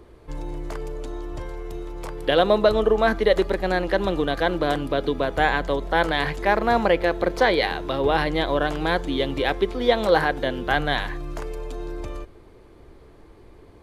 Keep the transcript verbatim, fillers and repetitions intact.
Dalam membangun rumah tidak diperkenankan menggunakan bahan batu bata atau tanah karena mereka percaya bahwa hanya orang mati yang diapit liang lahat dan tanah.